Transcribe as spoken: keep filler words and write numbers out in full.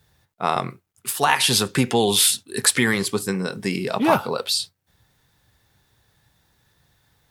um, flashes of people's experience within the, the apocalypse.